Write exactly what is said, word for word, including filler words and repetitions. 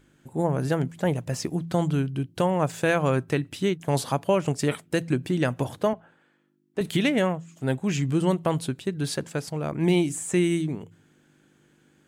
Du coup, on va se dire, mais putain, il a passé autant de, de temps à faire euh, tel pied. Et quand on se rapproche, donc c'est-à-dire que peut-être le pied, il est important. Peut-être qu'il est, hein. D'un coup, j'ai eu besoin de peindre ce pied de cette façon-là. Mais c'est...